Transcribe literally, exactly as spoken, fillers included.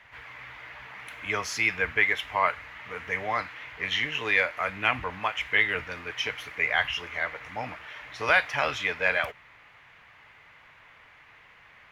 you'll see the biggest pot that they want is usually a, a number much bigger than the chips that they actually have at the moment. So that tells you that at